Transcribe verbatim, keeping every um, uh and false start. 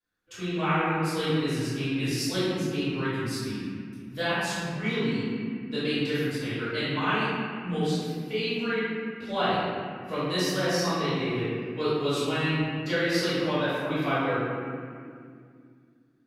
between Lowry and Slayton is his game is Slayton's game-breaking speed. That's really the main difference maker, and my most favorite play from this last Sunday, David, wa was when Darius Slayton caught that forty-five yard